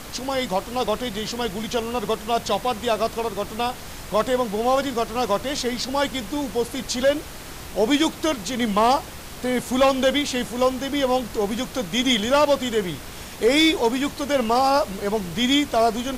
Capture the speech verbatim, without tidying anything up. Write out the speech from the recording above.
সময় এই ঘটনা ঘটে, যেই সময় গুলি চালানোর ঘটনা, চপার দিয়ে আঘাত করার ঘটনা ঘটে এবং বোমাবাজির ঘটনা ঘটে, সেই সময় কিন্তু উপস্থিত ছিলেন অভিযুক্তর যিনি মা তিনি ফুলন দেবী, সেই ফুলন দেবী এবং অভিযুক্ত দিদি লীলাবতী দেবী। এই অভিযুক্তদের মা এবং দিদি তারা দুজন